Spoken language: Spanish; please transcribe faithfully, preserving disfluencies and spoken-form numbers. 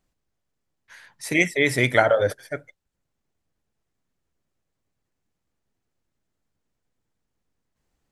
Sí, sí, sí, claro, de eso se-